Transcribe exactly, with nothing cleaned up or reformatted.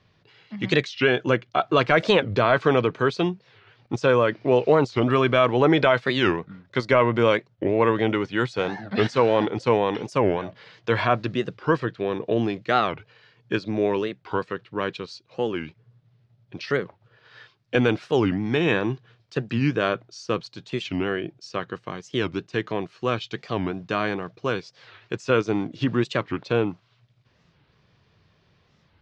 Mm-hmm. You could exchange, like, like I can't die for another person and say like, well, Oren sinned really bad. Well, let me die for you. Because God would be like, well, what are we going to do with your sin? And so on and so on and so on. There had to be the perfect one. Only God is morally perfect, righteous, holy, and true. And then fully man to be that substitutionary sacrifice. He had to take on flesh to come and die in our place. It says in Hebrews chapter ten,